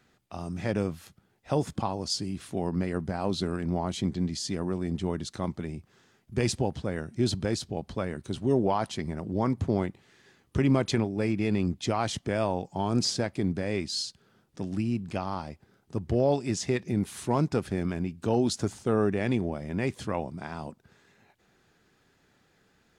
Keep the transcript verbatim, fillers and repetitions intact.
um, head of health policy for Mayor Bowser in Washington, D C. I really enjoyed his company. Baseball player. He was a baseball player because we're watching, and at one point, pretty much in a late inning, Josh Bell on second base, the lead guy, the ball is hit in front of him, and he goes to third anyway, and they throw him out.